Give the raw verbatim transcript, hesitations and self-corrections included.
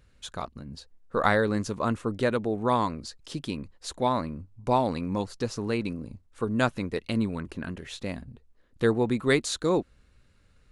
Scotland's, her Irelands of unforgettable wrongs, kicking, squalling, bawling most desolatingly, for nothing that anyone can understand. There will be great scope